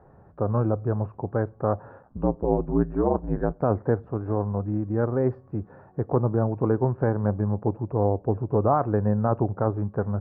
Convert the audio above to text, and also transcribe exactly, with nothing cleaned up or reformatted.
Noi l'abbiamo scoperta dopo due giorni, in realtà al terzo giorno di, di arresti, e quando abbiamo avuto le conferme abbiamo potuto, potuto darle. Ne è nato un caso internazionale